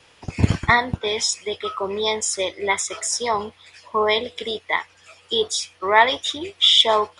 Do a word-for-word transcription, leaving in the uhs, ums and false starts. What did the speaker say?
Antes de que comience la sección, Joel grita "It's reality show time!